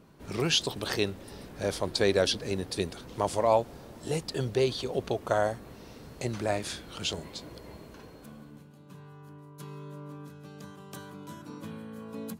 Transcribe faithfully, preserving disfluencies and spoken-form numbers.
Rustig begin van tweeduizend eenentwintig. Maar vooral let een beetje op elkaar en blijf gezond.